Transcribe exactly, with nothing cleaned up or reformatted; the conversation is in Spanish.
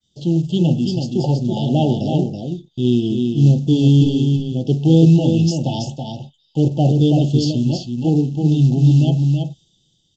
tú finalizas tu jornada laboral y no te, no te pueden molestar por parte de la oficina por, por ninguna